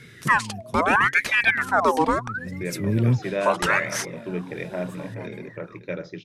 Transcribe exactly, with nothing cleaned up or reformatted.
Estudiar en la universidad, ya, bueno, tuve que dejar, ¿no? de, de practicar así